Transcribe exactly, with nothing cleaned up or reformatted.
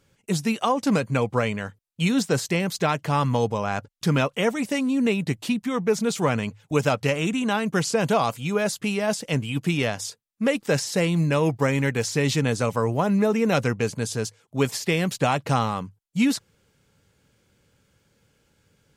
is the ultimate no-brainer. Use the Stamps dot com mobile app to mail everything you need to keep your business running with up to eighty-nine percent off U S P S and U P S. Make the same no-brainer decision as over one million other businesses with Stamps dot com. Use